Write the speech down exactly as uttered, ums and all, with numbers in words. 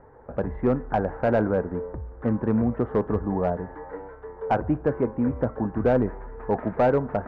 aparición a la Sala Alberdi, entre muchos otros lugares. Artistas y activistas culturales ocuparon